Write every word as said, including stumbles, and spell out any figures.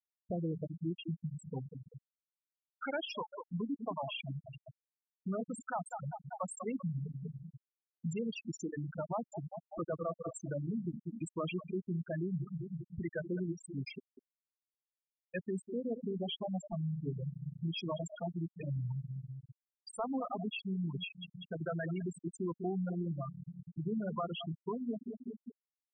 Хорошо, будет по-вашему. Но это сказка. Последняя. Девочка села на кровати, подобрав под себя ноги и сложив руки на коленях, приготовились слушать. Эта история произошла на самом деле, начала рассказывать Эмма. В самую обычную ночь, когда на небе светила полная луна, юная барышня Соня